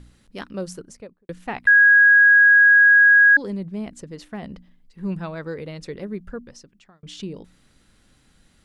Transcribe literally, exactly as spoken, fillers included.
the utmost that the scout could effect, in advance of his friend, to whom, however, it answered every purpose of a charmed shield.